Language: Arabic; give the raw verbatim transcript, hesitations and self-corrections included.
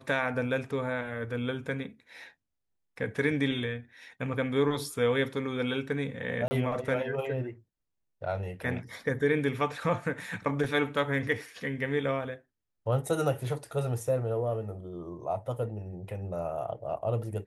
بتاع دللتها دللتني. كان ترندي ال- لما كان بيرقص وهي بتقول له دللتني، آه، ايوه ايوه دمرتني. ايوه هي دي. يعني كان كان كان ترندي الفترة. رد الفعل بتاعه كان كان جميل أوي عليه. هو انت تصدق انك اكتشفت كاظم الساهر من هو من ال- اعتقد من كان عربي